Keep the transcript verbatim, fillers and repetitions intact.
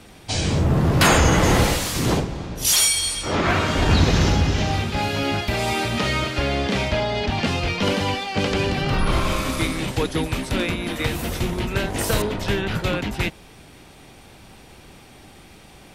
冰火中淬炼出了斗志和铁。